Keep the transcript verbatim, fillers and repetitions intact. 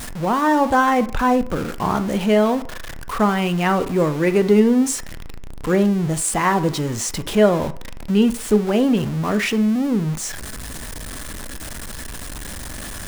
Wild-eyed piper on the hill, crying out your rigadoons, bring the savages to kill 'neath the waning Martian moons.